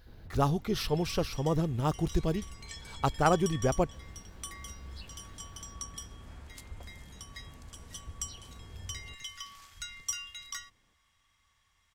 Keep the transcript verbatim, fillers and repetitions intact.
গ্রাহকের সমস্যার সমাধান না করতে পারি আর তারা যদি ব্যাপার